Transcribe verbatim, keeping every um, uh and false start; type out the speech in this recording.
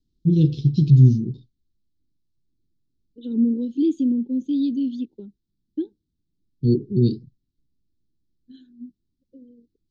Première critique du jour. Genre, mon reflet, c'est mon conseiller de vie, quoi. Hein? Oh, oui.